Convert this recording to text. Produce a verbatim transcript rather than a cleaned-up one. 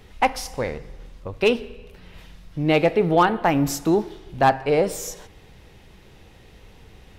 x squared. Okay? Negative one times two, that is